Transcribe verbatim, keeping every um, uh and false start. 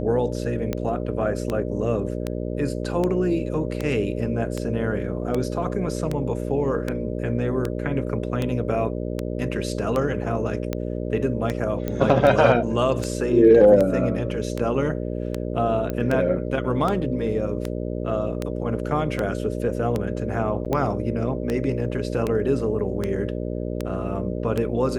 world-saving plot device like love is totally okay in that scenario. I was talking with someone before, and, and they were kind of complaining about Interstellar and how like they didn't like how like love, love saved yeah. everything in Interstellar, uh, and that yeah. that reminded me of uh, a point of contrast with Fifth Element and how wow, you know, maybe in Interstellar it is a little weird, um, but it was